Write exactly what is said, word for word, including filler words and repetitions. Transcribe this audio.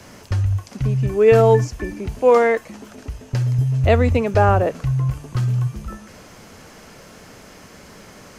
Beefy wheels, beefy fork, everything about it.